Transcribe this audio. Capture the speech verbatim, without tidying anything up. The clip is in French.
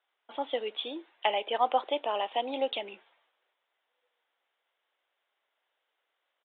Sans Cerruti, elle a été remportée par la famille Le Camus.